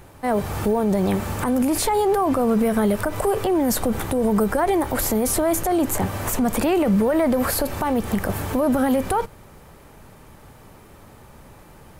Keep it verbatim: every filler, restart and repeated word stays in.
в Лондоне. Англичане долго выбирали, какую именно скульптуру Гагарина установить в своей столице. Смотрели более двухсот памятников. Выбрали тот,